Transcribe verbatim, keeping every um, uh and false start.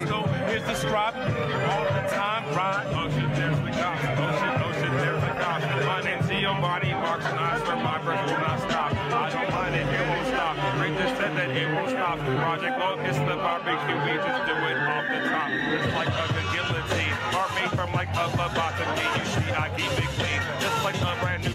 So here's the strap all the time, right? Oh shit, there's the cops. Oh shit, oh shit, there's the cops. Run into your body, marks and eyes from my breath will not stop. I don't mind it, it won't stop. Rick just said that it won't stop. Project Low, it's the barbecue, we just do it off the top. It's like a guillotine, or made from like a lobotomy. You see, I keep it clean, just like a brand new.